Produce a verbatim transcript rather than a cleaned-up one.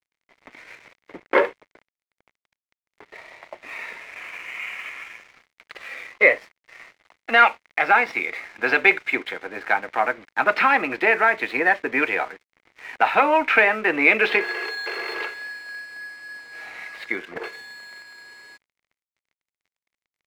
Yes. Now, as I see it, there's a big future for this kind of product, and the timing's dead right, you see. That's the beauty of it. The whole trend in the industry... Excuse me.